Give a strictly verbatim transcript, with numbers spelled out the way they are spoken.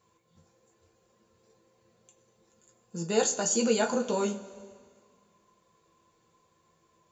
сбер спасибо я крутой